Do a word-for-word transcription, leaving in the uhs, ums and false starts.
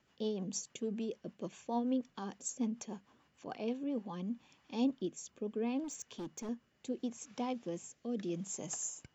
aims to be a performing arts centre for everyone, and its programmes cater to its diverse audiences.